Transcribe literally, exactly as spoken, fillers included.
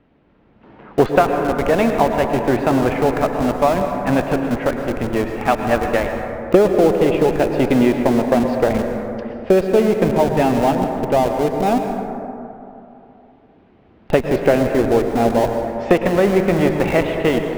We'll start from the beginning. I'll take you through some of the shortcuts on the phone and the tips and tricks you can use to help navigate. There are four key shortcuts you can use from the front screen. Firstly, you can hold down one to dial voicemail. Takes you straight into your voicemail box. Secondly, you can use the hash key